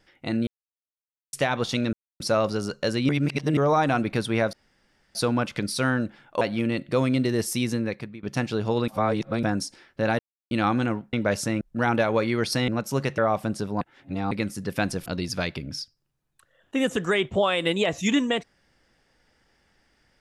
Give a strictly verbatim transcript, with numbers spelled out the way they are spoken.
and establishing themselves as, as a unit we relied on because we have so much concern about that unit going into this season that could be potentially holding value defense that I, you know, I'm going to ring by saying, round out what you were saying. Let's look at their offensive line now against the defensive of these Vikings. I think that's a great point. And yes, you didn't mention